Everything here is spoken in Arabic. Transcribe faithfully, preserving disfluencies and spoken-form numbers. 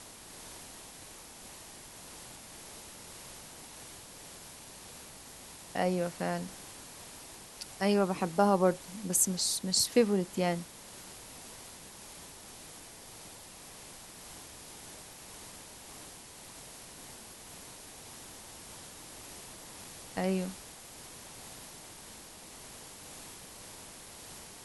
ايوه فعلا. ايوه بحبها برضو، بس مش مش فيفورت يعني. ايوه.